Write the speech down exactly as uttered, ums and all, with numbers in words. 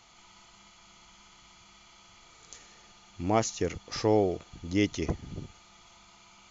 мастер шоу дети